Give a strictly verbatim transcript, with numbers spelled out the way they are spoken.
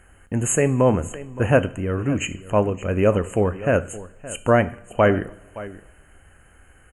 In the same moment, the head of the Aruji, followed by the other four heads, sprang at Kwairyou.